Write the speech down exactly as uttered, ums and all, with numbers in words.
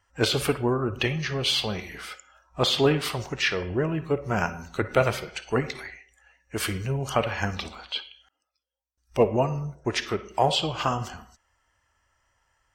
as if it were a dangerous slave, a slave from which a really good man could benefit greatly if he knew how to handle it, but one which could also harm him.